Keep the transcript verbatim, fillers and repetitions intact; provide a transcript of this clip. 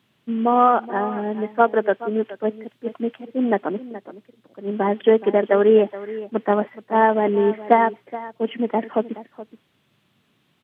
ما نصاب را به کنون باید تطبیق میکردیم، نتانستیم تطبیق بکنیم. و از جایی که در دوره متوسطه و لیسه حجم درس ها